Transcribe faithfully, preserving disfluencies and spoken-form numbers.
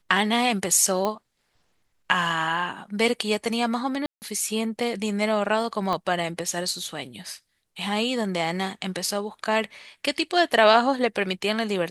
Ana empezó a ver que ya tenía más o menos suficiente dinero ahorrado como para empezar sus sueños. Es ahí donde Ana empezó a buscar qué tipo de trabajos le permitían la libertad